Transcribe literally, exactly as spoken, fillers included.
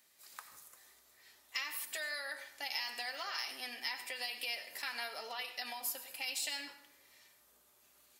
after they add their lye and after they get kind of a light emulsification.